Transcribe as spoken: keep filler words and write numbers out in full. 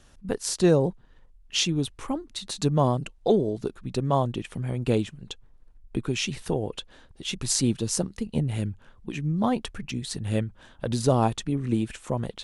But still, she was prompted to demand all that could be demanded from her engagement, because she thought that she perceived a something in him which might produce in him a desire to be relieved from it.